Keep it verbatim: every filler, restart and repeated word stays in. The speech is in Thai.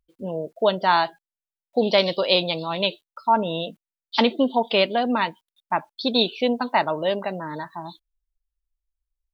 หนูควรจะภูมิใจในตัวเองอย่างน้อยในข้อนี้อันนี้คุณโปรเกรสเริ่มมาแบบที่ดีขึ้นตั้งแต่เราเริ่มกันมานะคะ